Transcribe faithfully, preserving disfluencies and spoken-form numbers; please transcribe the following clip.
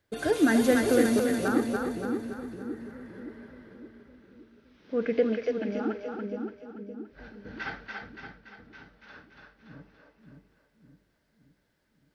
மஞ்சள் தூள் போடலாம். போட்டுட்டு மிக்ஸ் பண்ணலாம்.